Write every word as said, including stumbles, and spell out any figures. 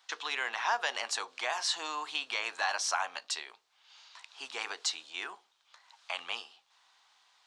worship leader in heaven, and so guess who he gave that assignment to? He gave it to you and me.